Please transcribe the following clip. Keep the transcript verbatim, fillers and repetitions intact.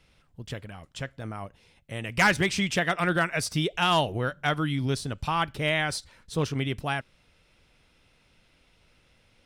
We'll check it out. Check them out. And uh, guys, make sure you check out Underground S T L wherever you listen to podcasts, social media platforms.